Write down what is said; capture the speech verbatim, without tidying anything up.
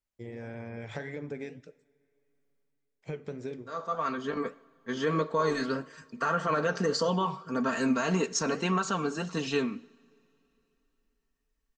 آه، حاجة جامدة جدا. بحب انزله. لا طبعا الجيم، الجيم كويس. بس انت عارف انا جات لي اصابه، انا بقى- بقالي سنتين مثلا ما نزلت الجيم.